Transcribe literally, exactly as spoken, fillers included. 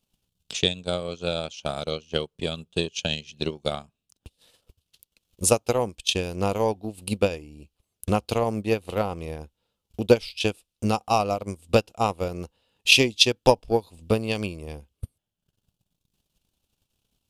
Księga Ozeasza, rozdział piąty, część druga. Zatrąbcie na rogu w Gibei, na trąbie w Ramie, uderzcie na alarm w Bet-Awen, siejcie popłoch w Benjaminie.